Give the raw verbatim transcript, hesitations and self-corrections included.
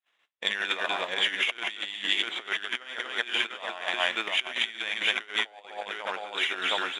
in your design, as you should be. So if you're doing a condition design, you should be using good quality resistors